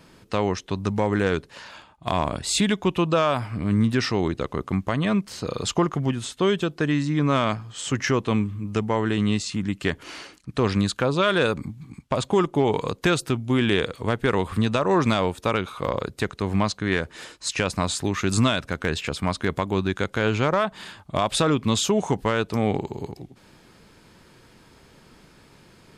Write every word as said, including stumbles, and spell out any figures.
того, что добавляют силику туда, недешевый такой компонент. Сколько будет стоить эта резина с учетом добавления силики, тоже не сказали. Поскольку тесты были, во-первых, внедорожные, а во-вторых, те, кто в Москве сейчас нас слушает, знают, какая сейчас в Москве погода и какая жара, абсолютно сухо, поэтому